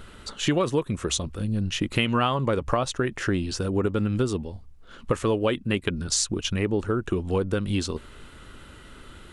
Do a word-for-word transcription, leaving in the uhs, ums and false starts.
She was looking for something, and she came round by the prostrate trees that would have been invisible, but for the white nakedness which enabled her to avoid them easily.